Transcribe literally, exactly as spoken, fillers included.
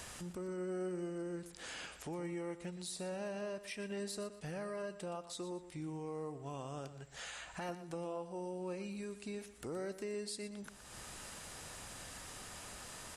birth. For your conception is a paradoxal pure one, and the whole way you give birth is in